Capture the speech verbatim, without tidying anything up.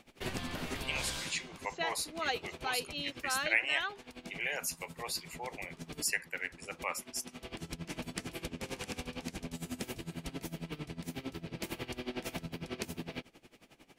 Одним из ключевых вопросов передовой поступки в этой стране является вопрос реформы сектора безопасности.